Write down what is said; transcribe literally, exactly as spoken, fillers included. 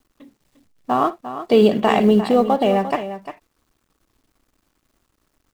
Đó, thì hiện tại mình chưa có thể là cắt